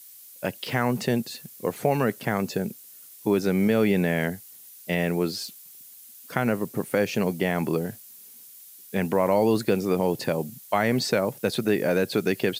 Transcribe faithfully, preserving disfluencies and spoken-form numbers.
accountant or former accountant who was a millionaire and was kind of a professional gambler and brought all those guns to the hotel by himself. That's what they uh, that's what they kept